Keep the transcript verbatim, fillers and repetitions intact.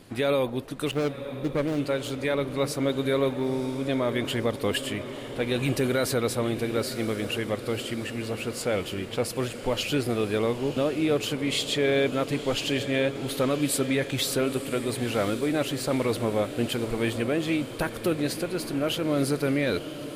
dialogu, tylko żeby pamiętać, że dialog dla samego dialogu nie ma większej wartości. Tak jak integracja dla samej integracji nie ma większej wartości, musi być zawsze cel, czyli trzeba stworzyć płaszczyznę do dialogu, no i oczywiście na tej płaszczyźnie ustanowić sobie jakiś cel, do którego zmierzamy, bo inaczej sama rozmowa do niczego prowadzić nie będzie i tak to niestety z tym naszym O N Z-em jest.